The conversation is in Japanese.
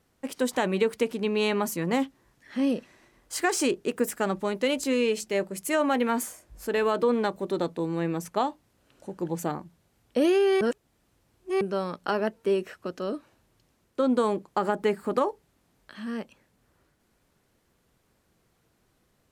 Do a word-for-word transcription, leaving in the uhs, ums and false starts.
としては魅力的に見えますよね。はい。しかしいくつかのポイントに注意しておく必要もあります。それはどんなことだと思いますか、国母さん。えー、どんどん上がっていくこと。どんどん上がっていくこと。はい。